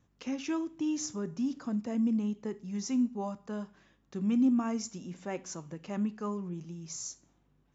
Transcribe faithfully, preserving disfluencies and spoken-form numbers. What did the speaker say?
Casualties were decontaminated using water to minimize the effects of the chemical release.